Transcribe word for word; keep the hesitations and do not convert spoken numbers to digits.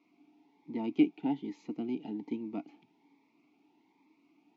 Their gatecrash is certainly anything but.